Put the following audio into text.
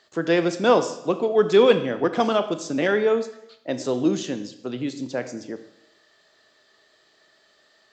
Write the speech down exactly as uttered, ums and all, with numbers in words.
for Davis Mills. Look what we're doing here. We're coming up with scenarios and solutions for the Houston Texans here.